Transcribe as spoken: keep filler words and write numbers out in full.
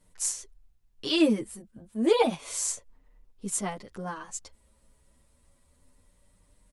"What is this?" he said at last.